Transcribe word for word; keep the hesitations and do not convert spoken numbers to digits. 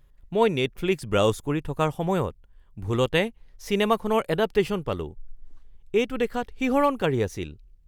মই Netflix browse কৰি থকাৰ সময়ত ভুলতে চিনেমাখনৰ এডাপটেশ্যন পালোঁ। এইটো দেখাত শিহৰণকাৰী আছিল!